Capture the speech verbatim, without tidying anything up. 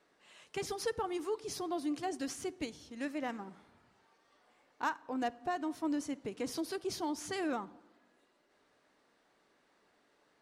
Quels sont ceux parmi vous qui sont dans une classe de C P? Levez la main. Ah, on n'a pas d'enfants de C P. Quels sont ceux qui sont en C E un?